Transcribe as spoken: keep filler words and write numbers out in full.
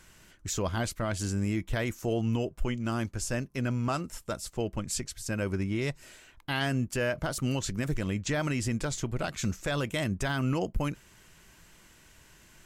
We saw house prices in the U K fall zero point nine percent in a month. That's four point six percent over the year. And uh, perhaps more significantly, Germany's industrial production fell again, down zero point